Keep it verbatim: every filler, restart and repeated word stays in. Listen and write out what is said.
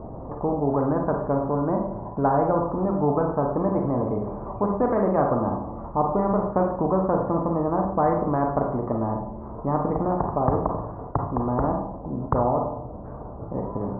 को गूगल में search console में लाएगा, उसको हमने गूगल सर्च में दिखने लगेगा। उससे पहले क्या करना है, आपको यहाँ पर सर्च गूगल सर्च कंसोल में जाना है, साइट मैप पर क्लिक करना है। यहाँ पर लिखना है साइट मैप डॉट एक सेकेंड